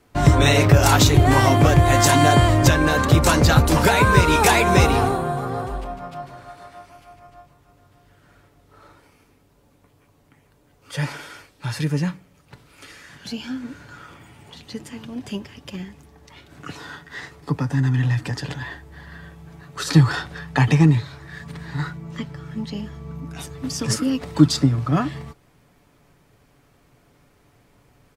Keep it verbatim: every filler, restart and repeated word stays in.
मैं एक आशिक, मोहब्बत है जन्नत, जन्नत की बन जा तू गाइड मेरी, गाइड मेरी। चल बांसुरी बजा। Rihan, I don't think I can. को पता है ना मेरी लाइफ क्या चल रहा है, कुछ नहीं होगा, काटेगा नहीं। I can't, Rihan. I'm sorry. कुछ नहीं होगा।